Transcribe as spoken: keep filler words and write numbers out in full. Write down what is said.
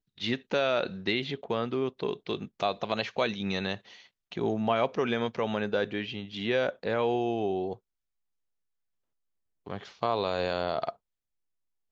dita desde quando eu tô, tô- tá- tava na escolinha, né? Que o maior problema para a humanidade hoje em dia é o. Como é que fala? É a-